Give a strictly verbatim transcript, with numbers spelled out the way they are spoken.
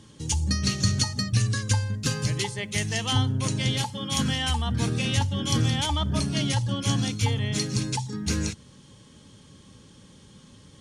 Me dice que te vas porque ya tú no me amas, porque ya tú no me amas, porque ya tú no me quieres.